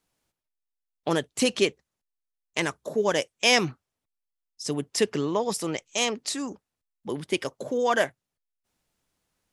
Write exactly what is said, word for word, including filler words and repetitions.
on a ticket and a quarter M. So we took a loss on the M too, but we take a quarter